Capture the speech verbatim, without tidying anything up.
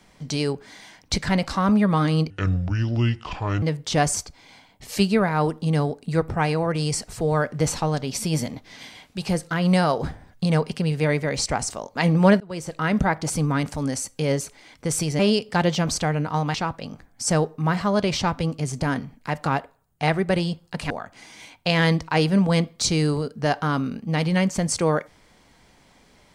do to kind of calm your mind and really kind of just figure out, you know, your priorities for this holiday season. Because I know, you know, it can be very, very stressful. And one of the ways that I'm practicing mindfulness is this season, I got a jump start on all my shopping. So my holiday shopping is done. I've got everybody accounted for. And I even went to the um, ninety-nine cent store